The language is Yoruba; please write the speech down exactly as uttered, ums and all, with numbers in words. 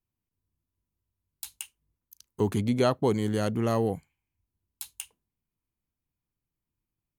Òkè gíga pọ̀ ní ilẹ̀ adúláwọ̀.